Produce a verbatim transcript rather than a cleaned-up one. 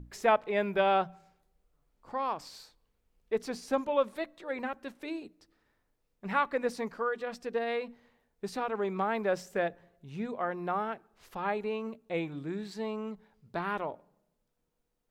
except in the cross. It's a symbol of victory, not defeat. And how can this encourage us today? This ought to remind us that you are not fighting a losing battle.